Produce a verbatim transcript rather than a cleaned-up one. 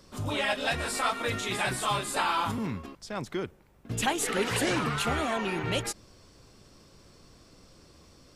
We had lettuce, saffron, cheese, and salsa. Mmm, sounds good. Tastes good too. Try our new mix.